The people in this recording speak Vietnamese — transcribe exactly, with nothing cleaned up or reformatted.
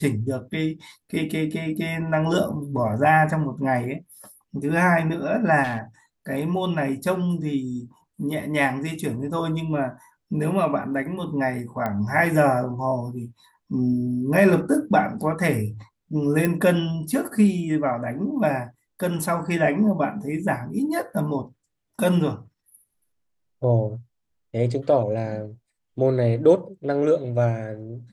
chỉnh được cái cái cái cái cái năng lượng mình bỏ ra trong một ngày ấy. Thứ hai nữa là cái môn này trông thì nhẹ nhàng di chuyển thế thôi, nhưng mà nếu mà bạn đánh một ngày khoảng hai giờ đồng hồ thì ừm, ngay lập tức bạn có thể lên cân trước khi vào đánh, và cân sau khi đánh mà bạn thấy giảm ít nhất là một cân rồi. Ồ, thế chứng tỏ là môn này đốt năng lượng và